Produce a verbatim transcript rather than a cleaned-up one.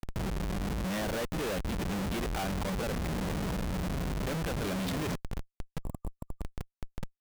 Me arreglé de aquí que tengo que ir a encontrarme. Tengo que hacer la misión de